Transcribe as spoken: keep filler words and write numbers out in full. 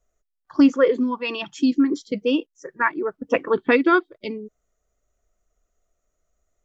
Please let us know of any achievements to date that you were particularly proud of in